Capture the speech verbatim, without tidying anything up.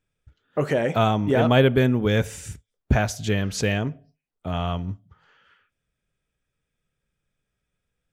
Okay. Um, yep. It might have been with Pass the Jam Sam. Um,